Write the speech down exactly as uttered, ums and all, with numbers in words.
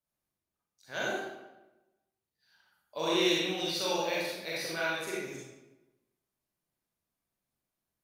Huh? Oh yeah, you only sold X, X amount of tickets.